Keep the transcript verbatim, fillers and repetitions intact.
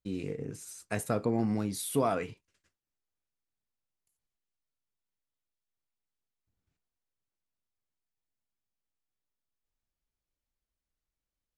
y es, ha estado como muy suave.